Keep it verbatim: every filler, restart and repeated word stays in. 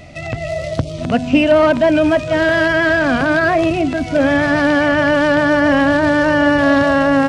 वठी रोदन मचाईंदुसि